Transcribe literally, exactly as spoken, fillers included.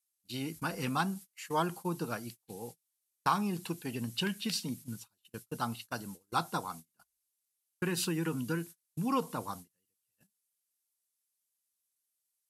에만 큐알코드가 있고 당일 투표지는 절취성이 있는 사실을 그 당시까지 몰랐다고 합니다. 그래서 여러분들 물었다고 합니다.